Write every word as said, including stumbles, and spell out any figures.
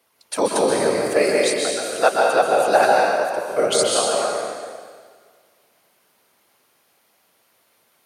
totally unfazed by the flap flap flap of the first line.